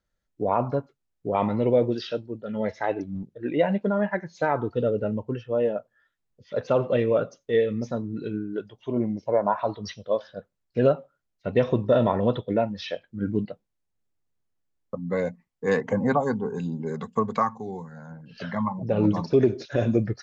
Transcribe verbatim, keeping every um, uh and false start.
وعدت. وعملنا له بقى جزء الشات بوت ده ان هو يساعد الم... يعني كنا عاملين حاجه تساعده كده، بدل ما كل شويه تساله في اي وقت إيه، مثلا الدكتور اللي متابع معاه حالته مش متوفر كده، فبياخد بقى معلوماته كلها من الشات من البوت ده. طب آه، كان ايه رأي الد- الدكتور بتاعكم آه، في الجامعة في ده الموضوع ده؟ الدكتور ده الدكتور